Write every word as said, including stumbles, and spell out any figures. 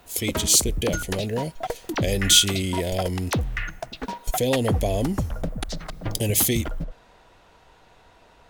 feet just slipped out from under her, and she um, fell on her bum, and her feet